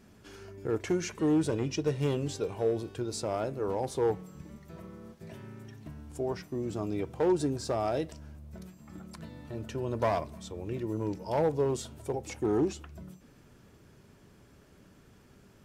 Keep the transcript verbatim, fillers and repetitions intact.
There are two screws on each of the hinge that holds it to the side. There are also four screws on the opposing side and two on the bottom. So we'll need to remove all of those Phillips screws.